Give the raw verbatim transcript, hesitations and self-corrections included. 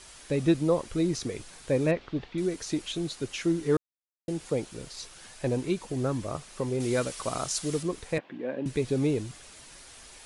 They did not please me. They lacked with few exceptions the true irony and frankness, and an equal number from any other class would have looked happier and better men.